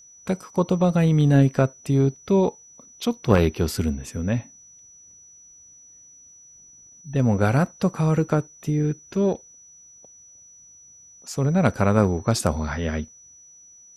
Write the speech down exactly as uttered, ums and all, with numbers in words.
全く言葉が意味ないかっていうと、ちょっとは影響するんですよね。でもガラッと変わるかっていうと、それなら体を動かした方が早い。